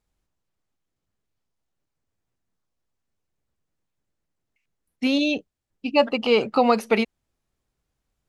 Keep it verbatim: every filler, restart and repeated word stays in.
Sí, fíjate que como experiencia